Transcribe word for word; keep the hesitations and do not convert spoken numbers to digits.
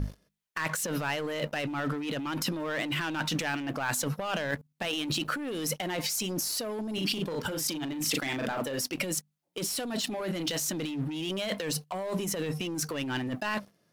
Acts of Violet by Margarita Montemor and How Not to Drown in a Glass of Water by Angie Cruz. And I've seen so many people posting on Instagram about those because it's so much more than just somebody reading it. There's all these other things going on in the back